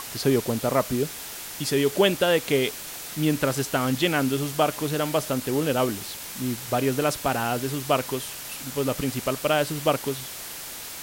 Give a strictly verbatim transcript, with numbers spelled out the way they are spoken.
Entonces se dio cuenta rápido y se dio cuenta de que mientras estaban llenando esos barcos eran bastante vulnerables y varias de las paradas de esos barcos, pues la principal parada de esos barcos